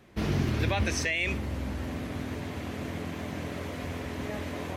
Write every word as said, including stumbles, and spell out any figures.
It's about the same.